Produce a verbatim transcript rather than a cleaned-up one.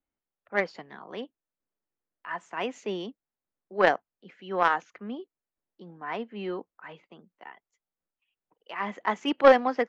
Personally, as I say, well, if you ask me, in my view, I think that. As- así podemos